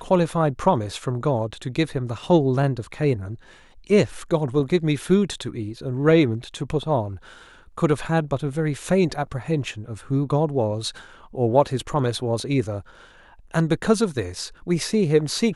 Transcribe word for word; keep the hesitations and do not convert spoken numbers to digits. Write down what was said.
qualified promise from God to give him the whole land of Canaan, if God will give me food to eat and raiment to put on, could have had but a very faint apprehension of who God was, or what his promise was either, and because of this we see him seek